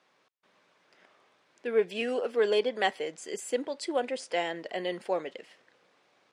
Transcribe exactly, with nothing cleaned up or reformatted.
The review of related methods is simple to understand and informative.